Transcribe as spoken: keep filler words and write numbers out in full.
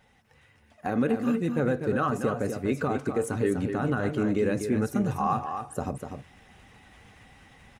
ඇමරිකාවේ පැවැත්වෙන ආසියා පැසිෆික් ආර්ථික සහයෝගිතා නායකයින්ගේ රැස්වීම සඳහා සහ